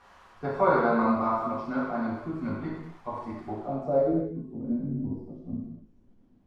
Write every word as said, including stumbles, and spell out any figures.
Der Feuerwehrmann warf noch schnell einen prüfenden Blick auf die Druckanzeige, bevor er den Musterstand